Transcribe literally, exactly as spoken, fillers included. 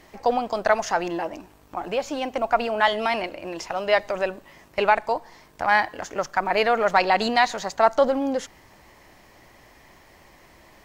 ¿Cómo encontramos a Bin Laden? Bueno, al día siguiente no cabía un alma en el, en el salón de actos del, del barco, estaban los, los camareros, los bailarinas, o sea, estaba todo el mundo...